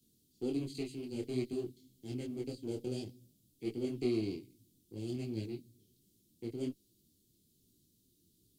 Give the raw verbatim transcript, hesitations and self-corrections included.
polling స్టేషన్కి అటు ఇటు హండ్రెడ్ మీటర్స్ లోపల ఎటువంటి వాహనం కానీ ఎటువంటి